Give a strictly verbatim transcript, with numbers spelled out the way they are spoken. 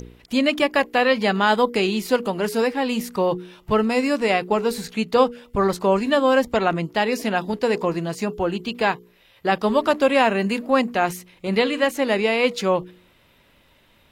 tiene que acatar el llamado que hizo el Congreso de Jalisco por medio de acuerdo suscrito por los coordinadores parlamentarios en la Junta de Coordinación Política. La convocatoria a rendir cuentas en realidad se le había hecho